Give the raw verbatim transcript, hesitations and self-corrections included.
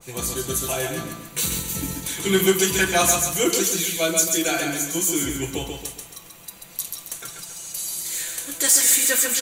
was wir betreiben. Und in Wirklichkeit gab es wirklich die Schwanzfeder eines Dusseligers. Das sind viele